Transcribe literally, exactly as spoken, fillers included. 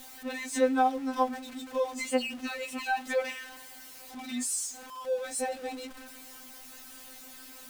Listen now, how many people this is police always helping it.